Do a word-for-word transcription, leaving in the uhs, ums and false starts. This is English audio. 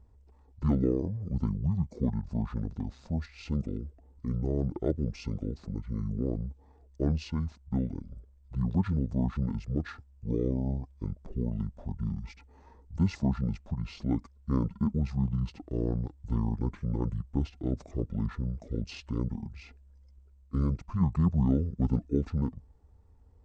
The Alarm, with a re-recorded version of their first single, a non-album single from nineteen eighty-one, Unsafe Building. The original version is much rawer and poorly produced. This version is pretty slick, and it was released on their nineteen ninety Best Of compilation called Standards. And Peter Gabriel with an alternate